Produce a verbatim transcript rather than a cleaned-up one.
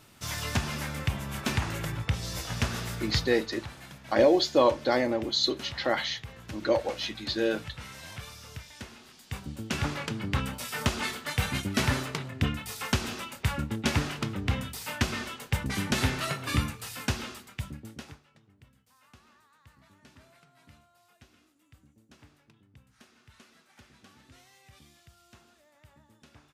He stated, "I always thought Diana was such trash and got what she deserved."